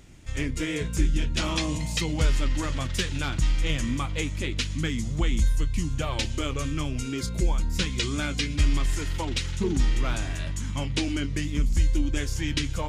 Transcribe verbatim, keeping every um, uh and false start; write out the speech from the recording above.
and dead to your dome. So as I grab my Tech nine and my A K, made way for Q-Dog, better known as Quante, lounging in my six four, who ride? I'm booming B M C through that city called